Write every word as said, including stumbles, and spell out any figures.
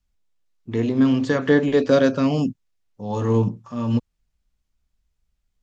Daily मैं उनसे update लेता रहता हूँ। और